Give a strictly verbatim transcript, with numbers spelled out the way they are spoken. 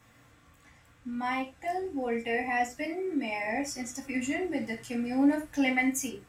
Michael Walter has been mayor since the fusion with the commune of Clemency.